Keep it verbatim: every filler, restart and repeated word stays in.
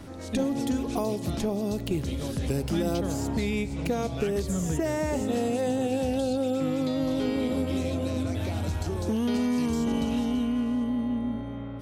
Don't do all the talking. Let love speak up itself. Mm.